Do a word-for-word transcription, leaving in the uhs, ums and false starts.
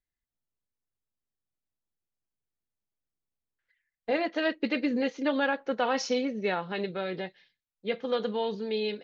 Evet, evet, bir de biz nesil olarak da daha şeyiz ya, hani böyle yapıladı bozmayayım,